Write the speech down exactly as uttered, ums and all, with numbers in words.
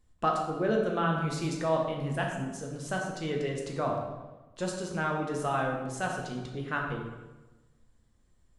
But the will of the man who sees God in his essence, of necessity it is to God, just as now we desire of necessity to be happy.